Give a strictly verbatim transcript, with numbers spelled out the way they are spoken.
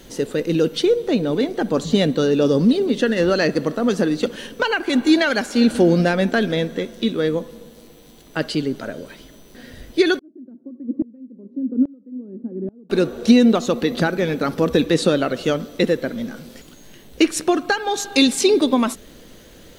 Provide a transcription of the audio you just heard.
Se fue el ochenta y noventa por ciento de los dos mil millones de dólares que aportamos el servicio van a Argentina, Brasil fundamentalmente, y luego a Chile y Paraguay. Y el otro es el transporte, que es el veinte por ciento, no lo tengo desagregado, pero tiendo a sospechar que en el transporte el peso de la región es determinante. Exportamos el cinco coma cinco por ciento.